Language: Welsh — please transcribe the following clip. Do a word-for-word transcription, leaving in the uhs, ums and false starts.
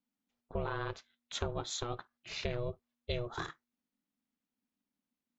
Gwlad tywysog lliw uwch.